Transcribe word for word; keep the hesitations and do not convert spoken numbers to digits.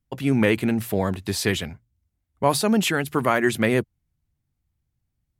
help you make an informed decision. While some insurance providers may